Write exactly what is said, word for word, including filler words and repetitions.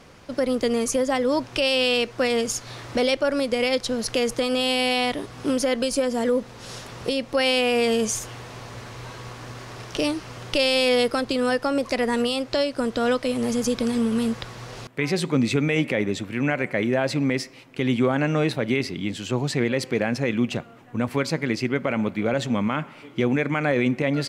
Superintendencia de Salud que pues vele por mis derechos, que es tener un servicio de salud y pues ¿qué? que continúe con mi tratamiento y con todo lo que yo necesito en el momento. Pese a su condición médica y de sufrir una recaída hace un mes, Kelly Johanna no desfallece y en sus ojos se ve la esperanza de lucha, una fuerza que le sirve para motivar a su mamá y a una hermana de veinte años